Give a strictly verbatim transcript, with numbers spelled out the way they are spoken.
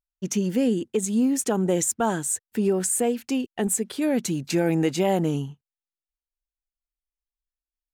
C C T V is used on this bus for your safety and security during the journey.